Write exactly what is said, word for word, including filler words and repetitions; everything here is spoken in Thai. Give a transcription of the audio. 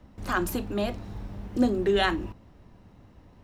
สามสิบเม็ดหนึ่งเดือน